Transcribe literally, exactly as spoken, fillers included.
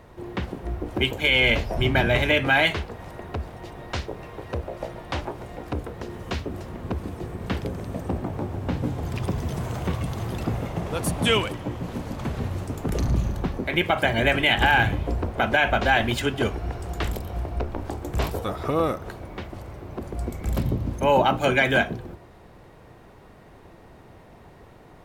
บิ๊กเพย์มีแมตช์อะไรให้เล่นไหมLet's do it อันนี้ปรับแต่งอะไรได้ไหมเนี่ยอ่าปรับได้ปรับได้มีชุดอยู่ Off the hook โอ้อัพเพิร์กได้ด้วย